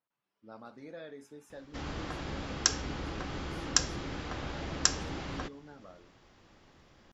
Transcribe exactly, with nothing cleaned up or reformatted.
La madera era especialmente naval.